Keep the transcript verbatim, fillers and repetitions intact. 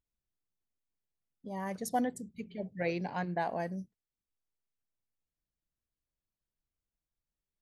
Yeah, I just wanted to pick your brain on that one.